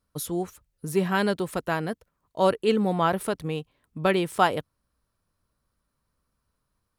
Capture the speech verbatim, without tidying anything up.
موصوف ذہانت و فطانت اور علم و معرفت میں بڑے فائق